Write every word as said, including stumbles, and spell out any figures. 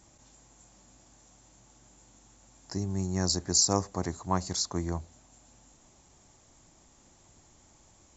ты меня записал в парикмахерскую